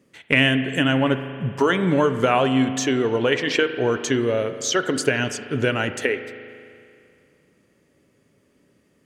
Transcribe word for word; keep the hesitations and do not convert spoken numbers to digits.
And, and I want to bring more value to a relationship or to a circumstance than I take.